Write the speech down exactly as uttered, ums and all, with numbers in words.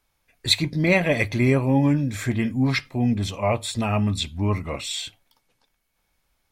Es gibt mehrere Erklärungen für den Ursprung des Ortsnamens Burgos.